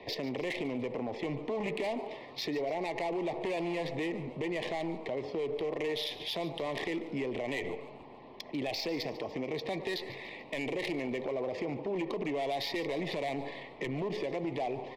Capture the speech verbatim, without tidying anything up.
en régimen de promoción pública se llevarán a cabo en las pedanías de Beniaján, Cabezo de Torres, Santo Ángel y El Ranero. Y las seis actuaciones restantes, en régimen de colaboración público-privada, se realizarán en Murcia capital